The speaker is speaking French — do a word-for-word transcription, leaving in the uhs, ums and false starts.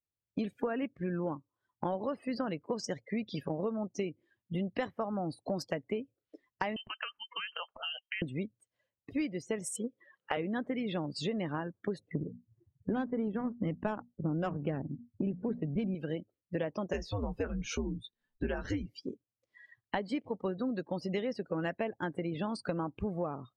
Il faut aller plus loin. En refusant les courts-circuits qui font remonter d'une performance constatée à une conduite, puis de celle-ci à une intelligence générale postulée. L'intelligence n'est pas un organe. Il faut se délivrer de la tentation d'en faire une chose, de la réifier. Hadji propose donc de considérer ce que l'on appelle intelligence comme un pouvoir,